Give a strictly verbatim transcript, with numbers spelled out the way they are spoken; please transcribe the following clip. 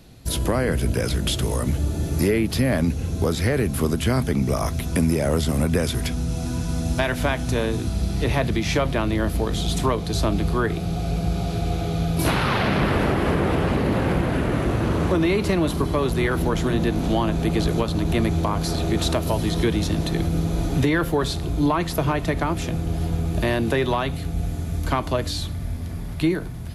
Prior to Desert Storm, the A ten was headed for the chopping block in the Arizona desert. Matter of fact, uh, it had to be shoved down the Air Force's throat to some degree. When the A ten was proposed, the Air Force really didn't want it because it wasn't a gimmick box that you could stuff all these goodies into. The Air Force likes the high-tech option, and they like complex gear.